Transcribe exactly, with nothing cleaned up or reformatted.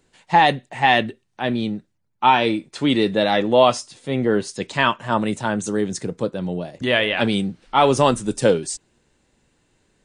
Had, had, I mean, I tweeted that I lost fingers to count how many times the Ravens could have put them away. Yeah, yeah. I mean, I was on to the toes.